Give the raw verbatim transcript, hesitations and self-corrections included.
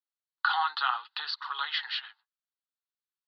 Condyle disk relationship.